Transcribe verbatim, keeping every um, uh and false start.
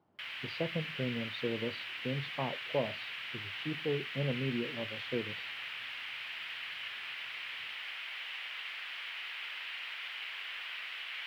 The second premium service, GameSpot Plus, is a cheaper intermediate level service.